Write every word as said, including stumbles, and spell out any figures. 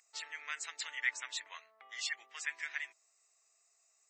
십육만 삼천이백삼십 원, 이십오 퍼센트 할인.